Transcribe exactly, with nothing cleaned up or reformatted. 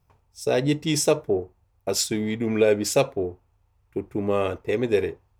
sa ƴetti sappo a suwi ɗum laabi sappo tottuma temedere.